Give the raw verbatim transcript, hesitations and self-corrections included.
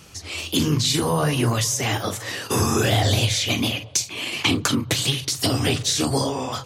Enjoy yourself, relish in it, and complete the ritual.